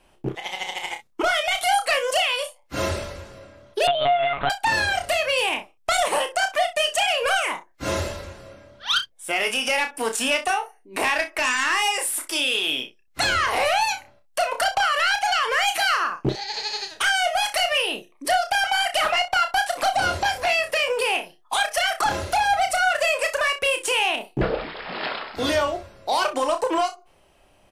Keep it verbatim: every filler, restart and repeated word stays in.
माना क्यों गंजे? उतारते भी है, पर है तो अपने टीचर ही ना। सर जी जरा पूछिए तो, घर कहाँ है इसकी? कहाँ है? तुमको बारात लाना है का? आना कभी, जूता मार के हमारे पापा तुमको वापस भेज देंगे और चार कुत्ते भी छोड़ देंगे तुम्हारे पीछे। ले आओ और बोलो तुम लोग।